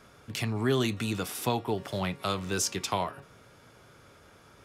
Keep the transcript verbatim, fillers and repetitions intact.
can really be the focal point of this guitar.